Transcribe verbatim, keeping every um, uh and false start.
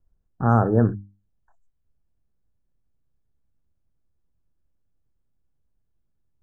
Ah, bien.